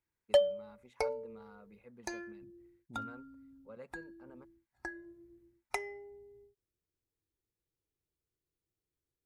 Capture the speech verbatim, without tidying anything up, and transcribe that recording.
جدا، ما فيش حد ما بيحبش باتمان. تمام، ولكن انا